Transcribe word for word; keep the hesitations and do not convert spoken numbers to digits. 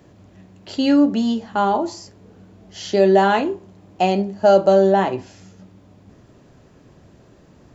Q B House Shirleen and Herbalife